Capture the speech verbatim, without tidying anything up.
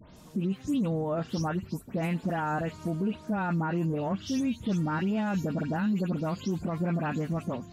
Listinu Somalijskog centra Republika Mariju Milošević. Marija, dobar dan, dobrodošli u program Radija Zlato.